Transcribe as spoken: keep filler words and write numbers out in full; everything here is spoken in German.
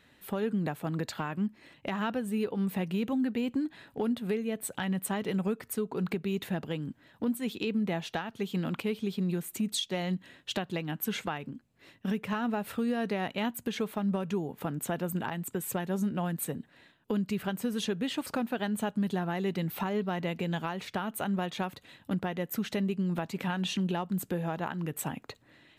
Folgen davon getragen. Er habe sie um Vergebung gebeten und will jetzt eine Zeit in Rückzug und Gebet verbringen und sich eben der staatlichen und kirchlichen Justiz stellen, statt länger zu schweigen. Ricard war früher der Erzbischof von Bordeaux von zweitausendeins bis zweitausendneunzehn. Und die französische Bischofskonferenz hat mittlerweile den Fall bei der Generalstaatsanwaltschaft und bei der zuständigen vatikanischen Glaubensbehörde angezeigt.